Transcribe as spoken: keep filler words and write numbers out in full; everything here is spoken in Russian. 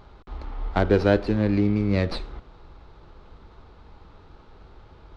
Обязательно ли менять?